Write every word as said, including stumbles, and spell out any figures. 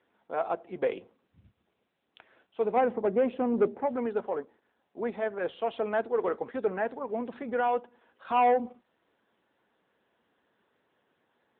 uh, at eBay. So the virus propagation, the problem is the following. We have a social network or a computer network. We want to figure out how